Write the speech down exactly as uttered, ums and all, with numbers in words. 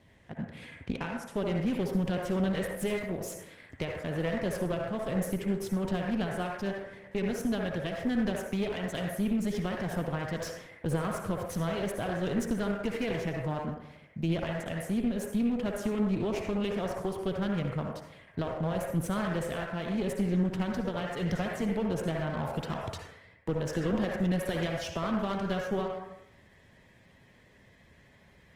Die Angst vor den Virusmutationen ist sehr groß. Der Präsident des Robert-Koch-Instituts Lothar Wieler sagte, wir müssen damit rechnen, dass B eins eins sieben sich weiter verbreitet. SARS-CoV zwei ist also insgesamt gefährlicher geworden. B eins eins sieben ist die Mutation, die ursprünglich aus Großbritannien kommt. Laut neuesten Zahlen des R K I ist diese Mutante bereits in dreizehn Bundesländern aufgetaucht. Bundesgesundheitsminister Jens Spahn warnte davor,